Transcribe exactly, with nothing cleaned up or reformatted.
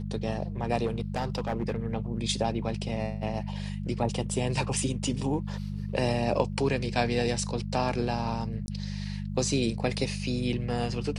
che magari ogni tanto capitano in una pubblicità di qualche, di qualche azienda così in tivù, eh, oppure mi capita di ascoltarla mh, così in qualche film, soprattutto